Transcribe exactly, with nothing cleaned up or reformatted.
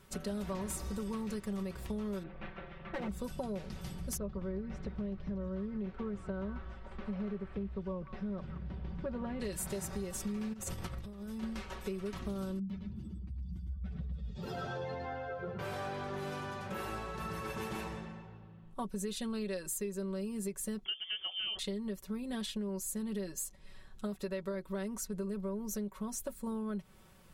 to Davos for the World Economic Forum. In football, the Socceroos to play Cameroon in Curacao ahead of the FIFA World Cup. With the latest S B S News, I'm Biwa Kwan. Opposition leader Susan Lee has accepted the election of three National senators after they broke ranks with the Liberals and crossed the floor on